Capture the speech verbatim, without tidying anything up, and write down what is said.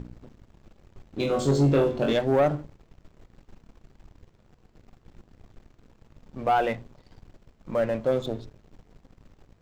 Y no sé si te gustaría jugar. Vale. Bueno, entonces,